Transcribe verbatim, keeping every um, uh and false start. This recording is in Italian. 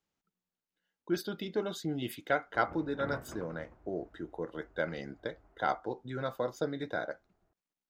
Questo titolo significa "capo della nazione" o, più correttamente, capo di una forza militare.